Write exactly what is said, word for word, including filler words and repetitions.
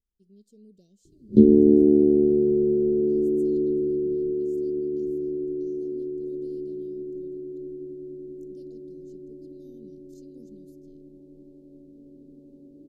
K něčemu dalšímu.